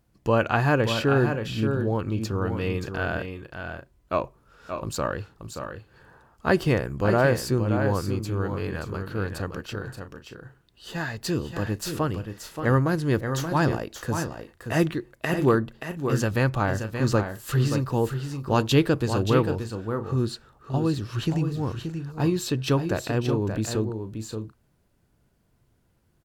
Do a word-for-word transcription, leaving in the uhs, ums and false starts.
But I had assured, I had assured you'd want me you'd to want remain, me to at, remain at... Oh, oh, I'm sorry. I'm sorry. I can, but I, can, I assume but you I want assume me to remain at my current temperature. temperature. Yeah, I do, yeah, but, it's do funny. but it's funny. It reminds me of reminds Twilight, because Edgar, Edward, Edward is a vampire, is a vampire who's like freezing, like cold, freezing cold, while Jacob is, while a, Jacob werewolf, is a werewolf who's, who's always really always warm. Really warm. I used to joke that Edward would be so...